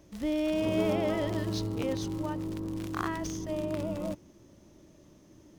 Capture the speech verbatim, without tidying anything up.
This is what I said.